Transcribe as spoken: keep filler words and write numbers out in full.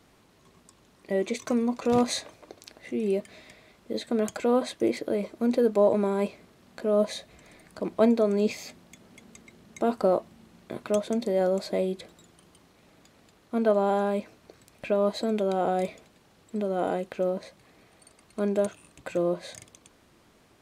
Now just come across, show you here, just coming across basically onto the bottom eye, across, come underneath, back up, and across onto the other side, under that eye, cross, under that eye, under that eye, cross, under, cross,